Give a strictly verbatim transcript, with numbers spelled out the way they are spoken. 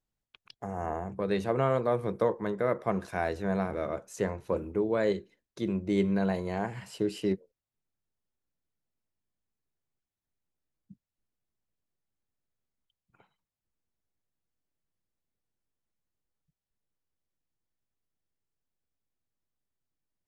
อ่าปกติชอบนอนตอนฝนตกมันก็ผ่อนคลายใช่ไหมล่ะแบบว่าเสียงฝนด้วยกลิ่นดินอะไรเงี้ยชิล